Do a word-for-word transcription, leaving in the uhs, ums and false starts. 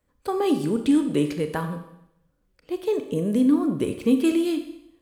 تو میں یوٹیوب دیکھ لیتا ہوں، لیکن ان دنوں دیکھنے کے لیے